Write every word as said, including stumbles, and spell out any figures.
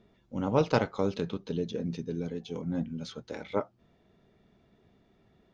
Una volta raccolte tutte le genti della regione nella sua terra